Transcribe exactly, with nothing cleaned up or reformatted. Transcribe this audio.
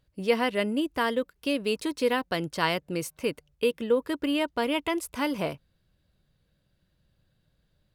यह रन्नी तालुक के वेचूचिरा पंचायत में स्थित एक लोकप्रिय पर्यटन स्थल है।